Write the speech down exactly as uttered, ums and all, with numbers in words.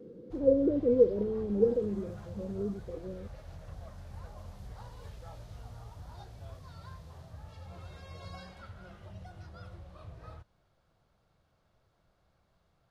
ถ้าเขาเล่นด้วยฉันอยู่ก็ได้มาเล่นเป็นเดียวกันเขาไม่ได้ดีใจด้วย